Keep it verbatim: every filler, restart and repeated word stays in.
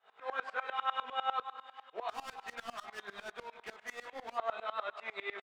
وسلامك وآتنا من لدنك في موالاتهم